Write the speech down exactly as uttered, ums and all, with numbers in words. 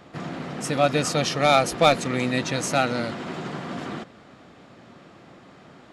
se va desfășura spațiului necesar